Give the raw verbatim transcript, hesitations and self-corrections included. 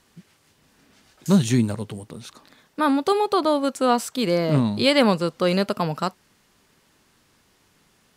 なんで獣医になろうと思ったんですか？まあもともと動物は好きで、うん、家でもずっと犬とかも飼っ